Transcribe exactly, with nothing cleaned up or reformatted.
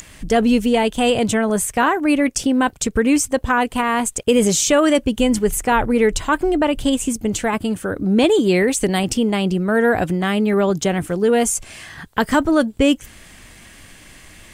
W V I K and journalist Scott Reeder team up to produce the podcast. It is a show that begins with Scott Reeder talking about a case he's been tracking for many years, the nineteen ninety murder of nine-year-old Jennifer Lewis. A couple of big